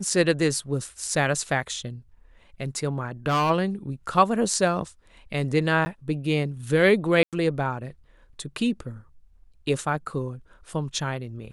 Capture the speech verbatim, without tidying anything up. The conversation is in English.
consider this with satisfaction until my darling recovered herself, and then I began very gravely about it to keep her, if I could, from chiding me.